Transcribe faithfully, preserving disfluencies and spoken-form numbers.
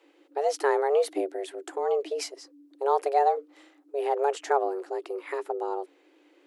By this time, our newspapers were torn in pieces, and altogether, we had much trouble in collecting half a bottle.